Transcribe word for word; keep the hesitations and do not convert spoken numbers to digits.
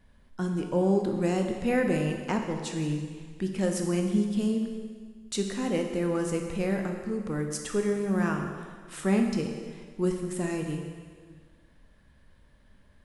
on the old red pearmain apple tree, because when he came to cut it, there was a pair of bluebirds twittering around, frantic with anxiety.